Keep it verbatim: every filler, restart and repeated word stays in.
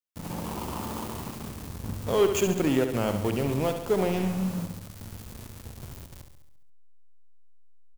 Очень приятно, будем знакомы.